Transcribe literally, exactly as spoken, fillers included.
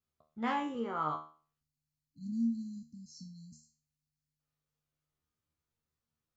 ないよ。お願いいたします。